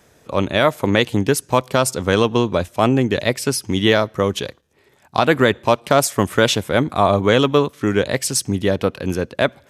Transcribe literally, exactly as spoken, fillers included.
on air for making this podcast available by funding the Access Media project. Other great podcasts from Fresh F M are available through the access media dot n z app